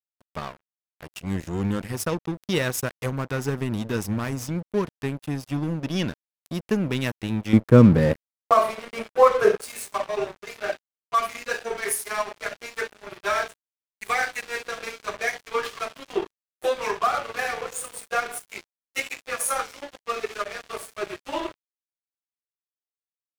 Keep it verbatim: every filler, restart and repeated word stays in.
Ratinho Júnior ressaltou que essa é uma das avenidas mais importantes de Londrina e também atende Cambé. Uma avenida importantíssima para Londrina, uma avenida comercial que atende a comunidade e vai atender também Cambé, que hoje está tudo conurbado, né? Hoje são cidades que tem que pensar junto no planejamento acima de tudo.